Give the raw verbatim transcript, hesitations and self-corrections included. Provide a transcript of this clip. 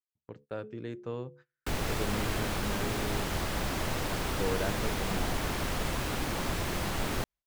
portátiles y todo, te permiten como ir cobrando como